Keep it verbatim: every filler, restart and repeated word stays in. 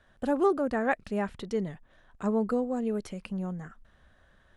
But I will go directly after dinner. I will go while you are taking your nap."